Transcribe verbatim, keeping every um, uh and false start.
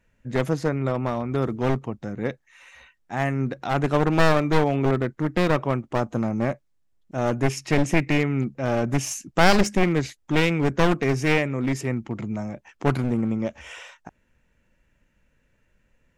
Jefferson Loma வந்து ஒரு கோல் போட்டாரு. அண்ட் அதுக்கப்புறமா வந்து உங்களோட ட்விட்டர் அக்கௌண்ட் பார்த்தேன் நான். This Chelsea team this palace team is playing without எசே and ஒலிசேன்னு போட்டிருந்தாங்க போட்டிருந்தீங்க நீங்க.